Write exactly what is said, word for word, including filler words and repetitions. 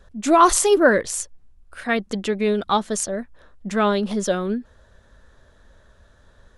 "Draw sabers!" cried the dragoon officer, drawing his own.